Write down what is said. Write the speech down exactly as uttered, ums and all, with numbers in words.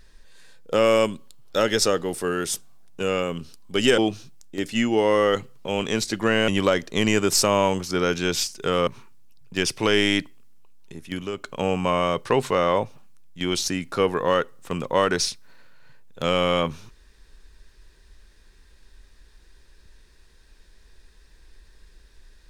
Um, I guess I'll go first. Um, but yeah, if you are on Instagram and you liked any of the songs that I just uh, just played, if you look on my profile, you will see cover art from the artist. Uh,